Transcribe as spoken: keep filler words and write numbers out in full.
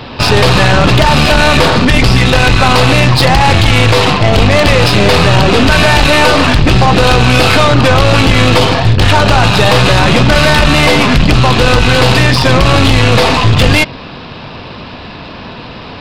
Now got some mixy look on his jacket, aiming his head now. You marry him, your father will condone you. How about that now? You marry me, your father will disown you.